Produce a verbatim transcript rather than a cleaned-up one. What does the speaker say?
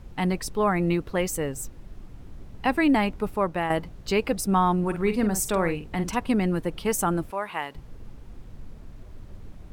and exploring new places. Every night before bed, Jacob's mom would read him a story and tuck him in with a kiss on the forehead.